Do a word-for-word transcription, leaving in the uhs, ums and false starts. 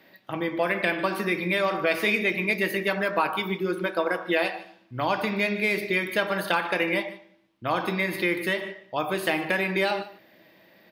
हम important temples ही देखेंगे और वैसे ही देखेंगे जैसे कि हमने बाकी वीडियोस में कवर अप किया है। नॉर्थ इंडियन के स्टेट से अपन स्टार्ट करेंगे, नॉर्थ इंडियन स्टेट से, और फिर सेंटर इंडिया,